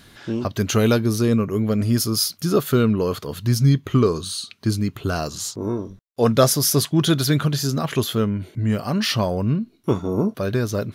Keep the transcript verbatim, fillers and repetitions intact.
Hm. Hab den Trailer gesehen und irgendwann hieß es, dieser Film läuft auf Disney Plus. Disney Plus. Hm. Und das ist das Gute, deswegen konnte ich diesen Abschlussfilm mir anschauen, mhm. weil der seit ein